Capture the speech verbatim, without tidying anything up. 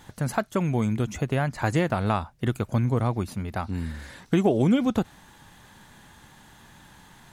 하여튼 사적 모임도 최대한 자제해달라 이렇게 권고를 하고 있습니다. 음. 그리고 오늘부터